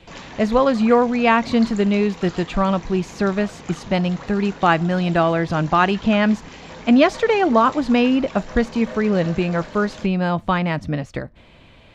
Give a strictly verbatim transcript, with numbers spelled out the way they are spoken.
as well as your reaction to the news that the Toronto Police Service is spending thirty-five million dollars on body cams. And yesterday, a lot was made of Chrystia Freeland being our first female finance minister.